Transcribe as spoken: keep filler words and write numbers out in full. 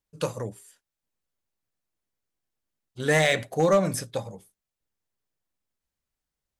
ست حروف. لاعب كورة من ست حروف.